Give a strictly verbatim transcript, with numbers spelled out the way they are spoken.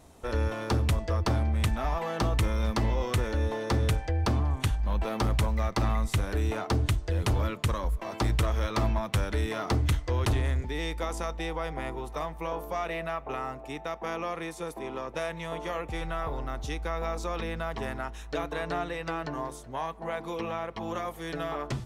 Móntate en mi nave, no te demores. No te me pongas tan seria. Llegó el prof, aquí traje la materia. Oye, indica sativa y me gustan flow farina. Blanquita, pelo rizo, estilo de New Yorkina. Una chica gasolina llena de adrenalina. No smoke regular, pura fina.